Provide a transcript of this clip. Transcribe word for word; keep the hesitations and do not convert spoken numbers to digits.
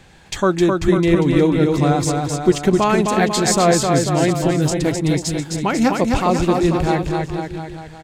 targeted, targeted prenatal yoga, yoga class, class, which combines, which combines exercise with mindfulness techniques, techniques, might have, might a, have positive a positive impact. impact.